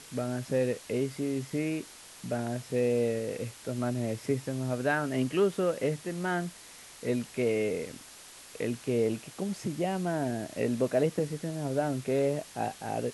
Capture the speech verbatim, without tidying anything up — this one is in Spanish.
van a ser A C D C, van a ser estos manes de System of a Down, e incluso este man, el que, el que, el que, ¿cómo se llama? El vocalista de System of a Down, que es Ar